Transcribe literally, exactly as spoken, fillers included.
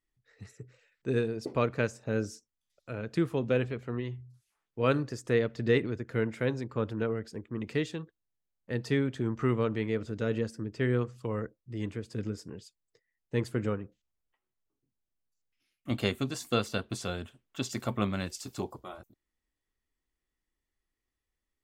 This podcast has a twofold benefit for me. One, to stay up to date with the current trends in quantum networks and communication. And two, to improve on being able to digest the material for the interested listeners. Thanks for joining. Okay, for this first episode, just a couple of minutes to talk about